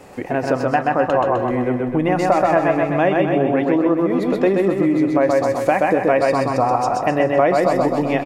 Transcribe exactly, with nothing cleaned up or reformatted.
and it's a macro type review. We now start having maybe more regular reviews, but these reviews are based on fact, they're based on data, and they're based on looking at